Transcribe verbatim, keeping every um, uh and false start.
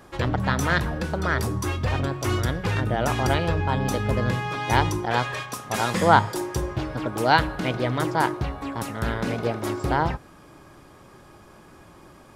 Yang pertama, teman. Karena teman adalah orang yang paling dekat dengan kita setelah orang tua. Yang kedua, media massa. Karena media massa